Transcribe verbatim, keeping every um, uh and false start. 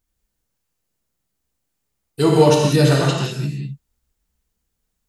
Eu gosto de viajar bastante.